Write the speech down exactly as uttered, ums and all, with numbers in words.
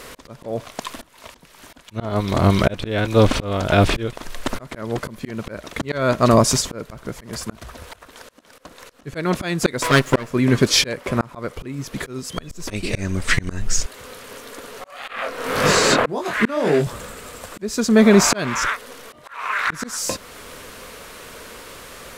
Oh. No, I'm, I'm at the end of uh, airfield. Okay, we'll come to you in a bit. Can you, uh, oh no, that's just the back of the thing, isn't it? If anyone finds like a sniper rifle, even if it's shit, can I have it please? Because mine's disappeared. Okay, I'm a free max. What? No! This doesn't make any sense. Is this...